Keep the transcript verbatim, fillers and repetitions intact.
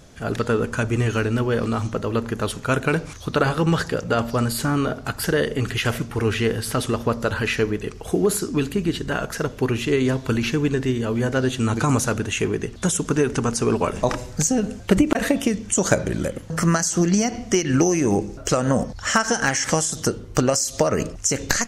البته د کابینه غړي نه وي او نه هم په دولت کې تاسو کار کړی خو تر هغه مخکې د افغانستان اکثره انکشافي پروژې تاسو لخوا طرح شوې دي خو اوس ویل کېږي چې دا اکثره پروژې یا پلي شوې نه دي او یا د ناکامه ثابت شوې دي تاسو په دې ارتباط څه ویل غواړئ زه په دې برخه کې څه خبرې لرم په مسؤلیت د لویو پلانو هغه اشخاص په لاس سپاري چې